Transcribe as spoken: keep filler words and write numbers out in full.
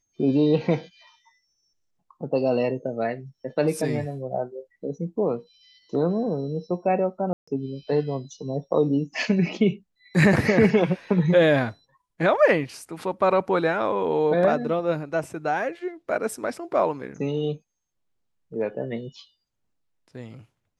Peguei outra galera, tá vibe. Eu falei com a minha Sim. namorada. Eu falei assim, pô, eu não, eu não sou carioca, não. Sou de Volta Redonda, sou mais paulista do que. É, realmente, se tu for parar pra olhar o É, padrão da, da cidade, parece mais São Paulo mesmo. sim, exatamente. Sim.